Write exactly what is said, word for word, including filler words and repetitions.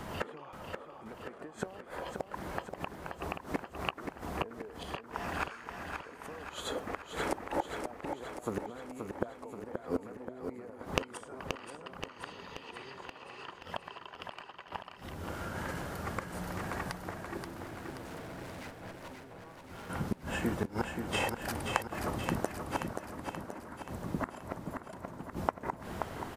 So, I'm going to take this off. And this. First, for the back, for the back, for the back. Remember we uh, shoot it, shoot it, shoot it.